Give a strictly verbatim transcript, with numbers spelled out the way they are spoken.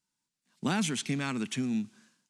Lazarus came out of the tomb